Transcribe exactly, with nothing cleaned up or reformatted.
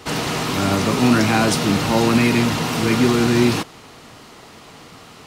Uh, the owner has been pollinating regularly.